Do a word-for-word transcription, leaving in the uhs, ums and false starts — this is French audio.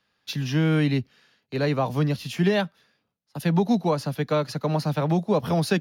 Si le jeu, il est. Et là, il va revenir titulaire. Ça fait beaucoup, quoi. Ça, fait, ça commence à faire beaucoup. Après, on sait